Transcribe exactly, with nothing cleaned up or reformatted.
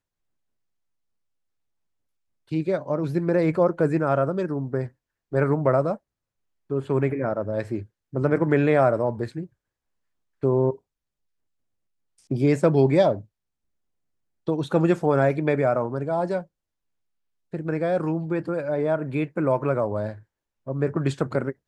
ठीक है, और उस दिन मेरा एक और कजिन आ रहा था मेरे रूम पे। मेरा रूम बड़ा था, तो सोने के लिए आ रहा था ऐसे ही, मतलब मेरे को मिलने आ रहा था ऑब्वियसली। तो ये सब हो गया। तो उसका मुझे फोन आया कि मैं भी आ रहा हूँ, मैंने कहा आ जा। फिर मैंने कहा यार रूम पे तो यार गेट पे लॉक लगा हुआ है, अब मेरे को डिस्टर्ब कर रहे